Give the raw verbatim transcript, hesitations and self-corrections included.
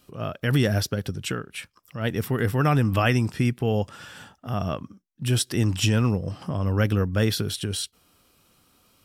uh, every aspect of the church, right? If we're if we're not inviting people, um, just in general on a regular basis, just